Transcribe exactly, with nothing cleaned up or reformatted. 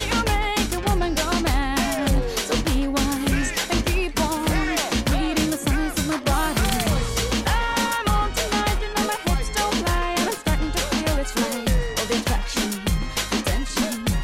You make a woman go mad. So be wise and keep on reading the signs of my body. I'm on tonight, you know my hips don't lie, and I'm starting to feel it's right. All the attraction,